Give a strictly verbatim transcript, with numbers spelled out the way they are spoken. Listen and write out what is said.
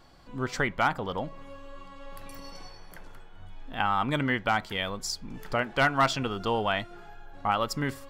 retreat back a little. Uh, I'm gonna move back here. Let's don't don't rush into the doorway. All right, let's move